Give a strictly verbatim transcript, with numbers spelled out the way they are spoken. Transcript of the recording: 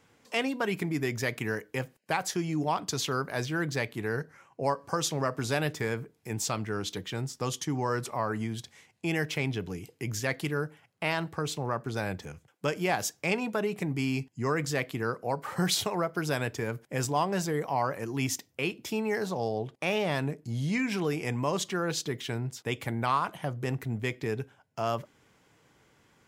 Anybody can be the executor if that's who you want to serve as your executor or personal representative in some jurisdictions. Those two words are used interchangeably, executor and personal representative. But yes, anybody can be your executor or personal representative as long as they are at least eighteen years old, and usually in most jurisdictions, they cannot have been convicted of